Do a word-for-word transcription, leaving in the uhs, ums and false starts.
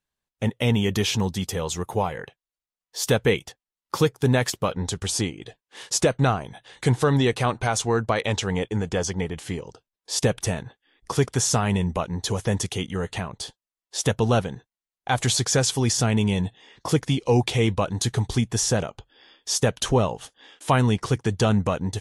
and any additional details required. Step eight. Click the Next button to proceed. Step nine. Confirm the account password by entering it in the designated field. Step ten. Click the Sign In button to authenticate your account. Step eleven. After successfully signing in, click the OK button to complete the setup. Step twelve. Finally, click the Done button to